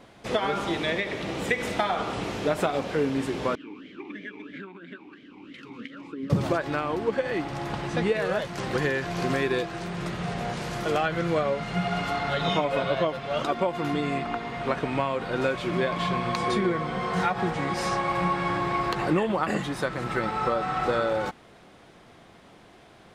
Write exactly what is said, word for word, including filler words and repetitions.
Six pounds. That's out of Perry Music budget. Back now, hey! Yeah, right. We're here, we made it. Alive and well. Apart from, apart, well? apart from me, like a mild allergic reaction to, to an apple juice. A normal apple juice I can drink, but the